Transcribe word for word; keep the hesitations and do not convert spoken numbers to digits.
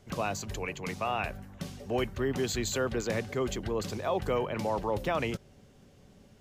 class of twenty twenty-five. Boyd previously served as a head coach at Williston Elko and Marlboro County,